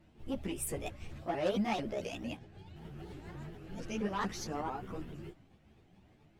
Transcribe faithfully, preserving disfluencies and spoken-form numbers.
i prisude koje je najudaljenije. Možda je lakše ovako.